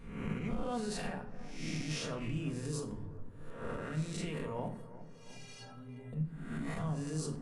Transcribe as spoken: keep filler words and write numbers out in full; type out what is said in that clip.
You on this hat, you shall be invisible. When you take it off, I'm invisible.